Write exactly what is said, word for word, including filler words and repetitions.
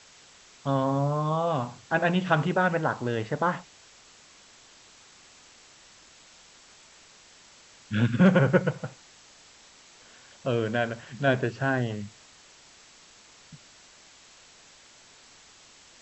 อ๋ออันอันนี้ทำที่บ้านเป็นหลักเลยใช่ปะเออน่าน่าจะใช่